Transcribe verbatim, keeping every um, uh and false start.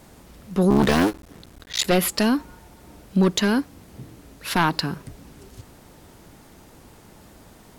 Bruder, Schwester, Mutter, Vater.